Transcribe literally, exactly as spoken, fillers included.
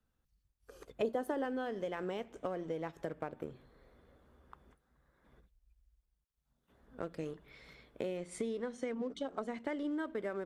¿Estás hablando del de la Met o el del After Party? Ok. Eh, sí, no sé, mucho, o sea, está lindo, pero me